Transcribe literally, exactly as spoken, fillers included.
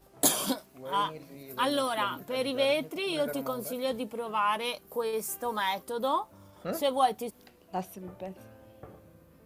Ah, allora, per i vetri io ti consiglio di provare questo metodo. Eh? Se vuoi ti...